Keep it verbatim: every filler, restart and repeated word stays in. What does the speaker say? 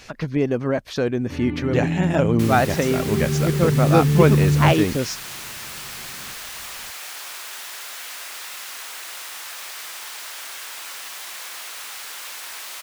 That could be another episode in the future. Yeah, we'll, we'll, get to that. we'll get to that. We'll about that. The point is, I think...